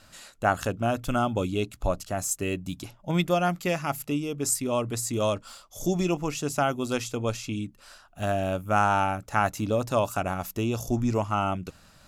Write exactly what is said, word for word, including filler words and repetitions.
در خدمتتونم با یک پادکست دیگه. امیدوارم که هفته بسیار بسیار خوبی رو پشت سر گذاشته باشید و تعطیلات آخر هفته خوبی رو هم